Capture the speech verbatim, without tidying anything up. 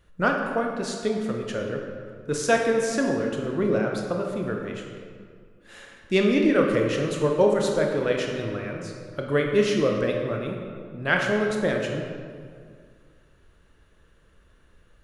not quite distinct from each other, the second similar to the relapse of a fever patient. The immediate occasions were over-speculation in lands, a great issue of bank money, national expansion,